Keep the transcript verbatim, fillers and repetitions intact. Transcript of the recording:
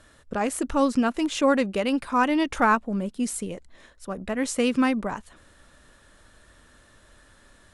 But I suppose nothing short of getting caught in a trap will make you see it, so I'd better save my breath.